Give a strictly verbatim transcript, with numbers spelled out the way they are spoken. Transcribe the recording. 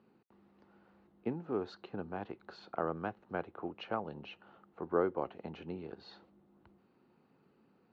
Inverse kinematics are a mathematical challenge for robot engineers.